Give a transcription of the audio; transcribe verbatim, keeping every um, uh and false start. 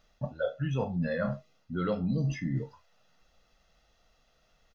la plus ordinaire de leur monture.